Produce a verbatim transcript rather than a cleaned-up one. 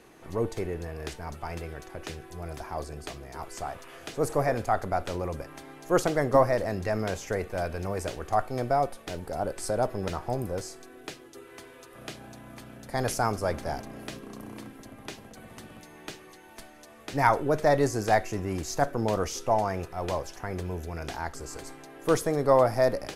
rotated and is now binding or touching one of the housings on the outside. So let's go ahead and talk about that a little bit. First, I'm going to go ahead and demonstrate the, the noise that we're talking about. I've got it set up. I'm going to home this. Kind of sounds like that. Now, what that is is actually the stepper motor stalling uh, while it's trying to move one of the axes. First thing to go ahead